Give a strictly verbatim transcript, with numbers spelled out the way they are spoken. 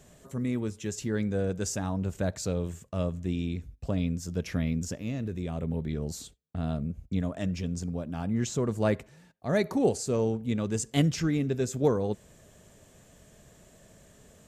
For me, was just hearing the the sound effects of of the planes, the trains, and the automobiles, um, you know, engines and whatnot. And you're sort of like, all right, cool. So, you know, this entry into this world.